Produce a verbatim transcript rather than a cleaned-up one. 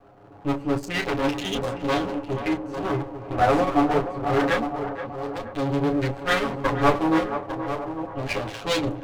If you see the donkey is trying to hit through, I will come out to them, and you will refrain from helping it, you shall surely